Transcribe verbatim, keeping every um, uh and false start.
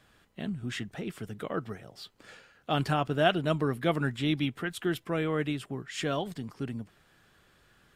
And who should pay for the guardrails? On top of that, a number of Governor J B Pritzker's priorities were shelved, including a